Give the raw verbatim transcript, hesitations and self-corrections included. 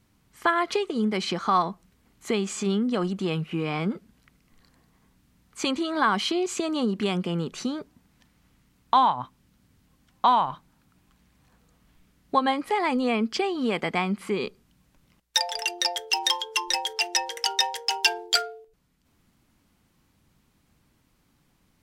发这个音的时候，嘴型有一点圆。请听老师先念一遍给你听。哦，哦。我们再来念这一页的单词。